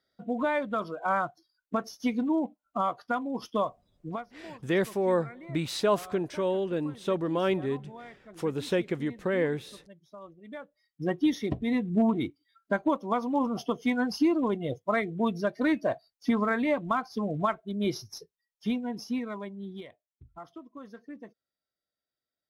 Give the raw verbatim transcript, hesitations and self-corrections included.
пугаю даже, а подстегну а, к тому, что Therefore, be self-controlled and sober-minded for the sake of your prayers. Затишье перед бурей. Так вот, возможно, что финансирование в проект будет закрыто в феврале, максимум в марте месяце. Финансирование. А что такое закрыто?